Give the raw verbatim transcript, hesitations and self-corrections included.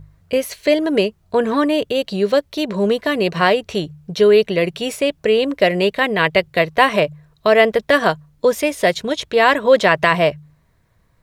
इस फ़िल्म में उन्होंने एक युवक की भूमिका निभाई थी जो एक लड़की से प्रेम करने का नाटक करता है और अंततः उसे सचमुच प्यार हो जाता है।